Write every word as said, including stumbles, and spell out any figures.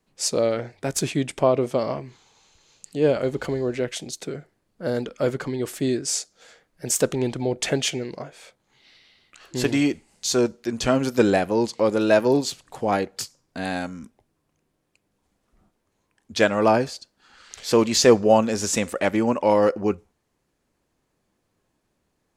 So that's a huge part of, um, yeah, overcoming rejections too, and overcoming your fears, and stepping into more tension in life. So mm. do you? So in terms of the levels, are the levels quite um, generalized? So would you say one is the same for everyone, or would